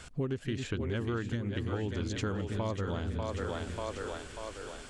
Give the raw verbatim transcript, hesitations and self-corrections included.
What if he should never again behold his German fatherland?